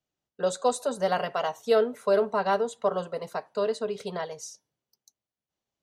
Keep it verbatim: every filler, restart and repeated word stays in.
Los costos de la reparación fueron pagados por los benefactores originales.